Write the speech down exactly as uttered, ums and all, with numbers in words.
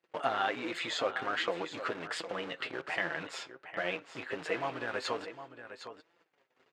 uh, if you saw a commercial, you couldn't explain it to your parents, right? You couldn't say, "Mom and Dad, I saw this." Mom and Dad, I saw this.